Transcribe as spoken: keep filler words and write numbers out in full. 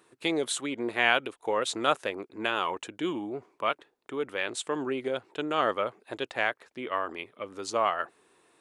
The King of Sweden had, of course, nothing now to do but to advance from Riga to Narva and attack the army of the Tsar.